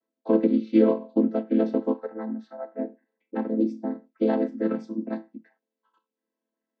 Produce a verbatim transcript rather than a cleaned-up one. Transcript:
Codirigió, junto al filósofo Fernando Savater, la revista Claves de Razón Práctica.